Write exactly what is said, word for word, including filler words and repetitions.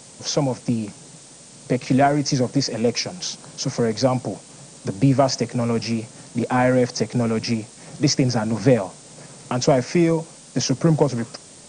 some of the peculiarities of these elections. So, for example, the B V A S technology, the I R F technology, these things are novel. And so I feel the Supreme Court will be